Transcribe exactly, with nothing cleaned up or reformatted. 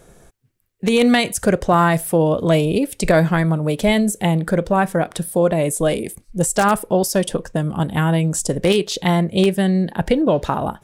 The inmates could apply for leave to go home on weekends and could apply for up to four days leave. The staff also took them on outings to the beach and even a pinball parlour.